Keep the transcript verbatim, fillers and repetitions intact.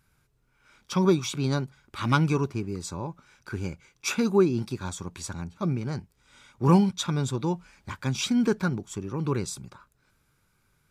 천구백육십이 년 밤안개로 데뷔해서 그해 최고의 인기 가수로 비상한 현미는 우렁차면서도 약간 쉰 듯한 목소리로 노래했습니다.